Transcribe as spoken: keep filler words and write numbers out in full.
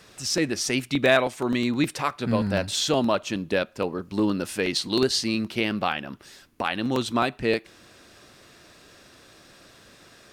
to say the safety battle for me, we've talked about mm. that so much in depth till we're blue in the face. Lewis Cine, Cam Bynum. Bynum was my pick.